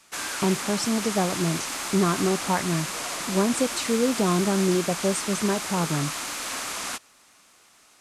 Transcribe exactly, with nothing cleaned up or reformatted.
And personal development, not my partner. Once it truly dawned on me that this was my problem.